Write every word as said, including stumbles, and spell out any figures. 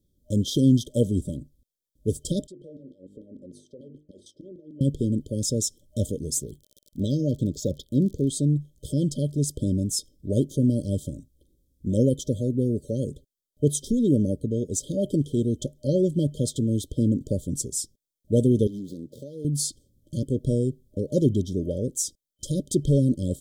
and changed everything. With tap-to-pay on iPhone and Stripe, I streamlined my payment process effortlessly. Now I can accept in-person, contactless payments right from my iPhone. No extra hardware required. What's truly remarkable is how I can cater to all of my customers' payment preferences. Whether they're using cards, Apple Pay, or other digital wallets, Tap to Pay on iPhone